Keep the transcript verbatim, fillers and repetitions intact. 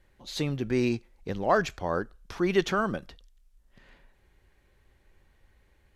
seem to be, in large part, predetermined.